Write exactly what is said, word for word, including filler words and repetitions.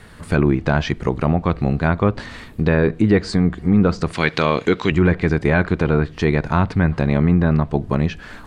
felújítási programokat, munkákat, de igyekszünk mindazt a fajta ökogyülekezeti elkötelezettséget átmenteni a mindennapokban is,